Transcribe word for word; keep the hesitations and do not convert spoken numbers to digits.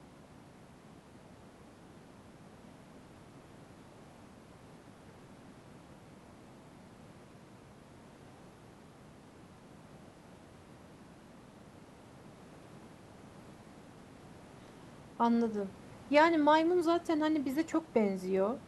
Anladım. Yani maymun zaten hani bize çok benziyor.